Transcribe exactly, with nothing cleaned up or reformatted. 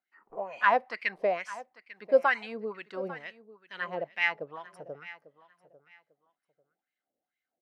I have to confess, because I knew we were doing it, and I had a bag of lots of them,